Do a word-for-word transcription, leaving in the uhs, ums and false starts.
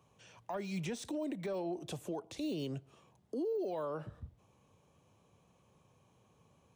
Are you just going to go to fourteen, or